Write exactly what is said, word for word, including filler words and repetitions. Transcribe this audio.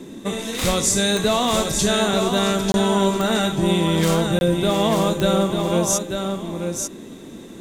تا صدات کردم اومدی و به دادم رسیدم.